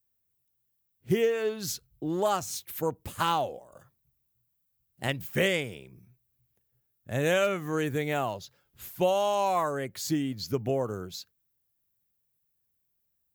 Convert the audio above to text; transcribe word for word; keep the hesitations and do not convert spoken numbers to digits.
his lust for power and fame and everything else far exceeds the borders